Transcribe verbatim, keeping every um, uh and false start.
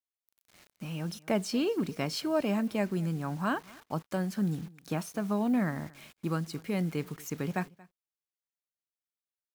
네, 여기까지 우리가 시월에 함께하고 있는 영화 어떤 손님, Guest of Honor 이번 주 표현들 복습을 해봤